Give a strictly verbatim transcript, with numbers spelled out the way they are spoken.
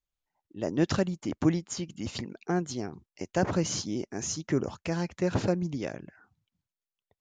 La neutralité politique des films indiens est appréciée ainsi que leur caractère familial.